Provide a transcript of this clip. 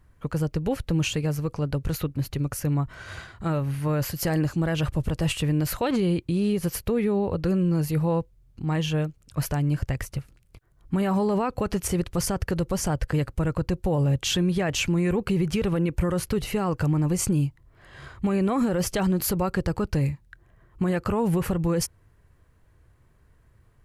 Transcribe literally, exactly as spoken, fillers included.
казати був, тому що я звикла до присутності Максима в соціальних мережах, попри те, що він на Сході, і зацитую один з його майже останніх текстів. «Моя голова котиться від посадки до посадки, як перекоти поле. Чи м'яч, мої руки відірвані проростуть фіалками навесні. Мої ноги розтягнуть собаки та коти. Моя кров вифарбує